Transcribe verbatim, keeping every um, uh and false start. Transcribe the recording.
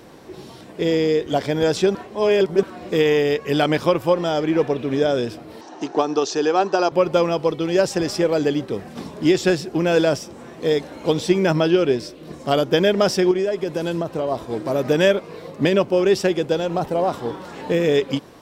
Eh, la generación hoy es eh, la mejor forma de abrir oportunidades. Y cuando se levanta la puerta de una oportunidad se le cierra el delito. Y esa es una de las eh, consignas mayores. Para tener más seguridad hay que tener más trabajo. Para tener menos pobreza hay que tener más trabajo. Eh, y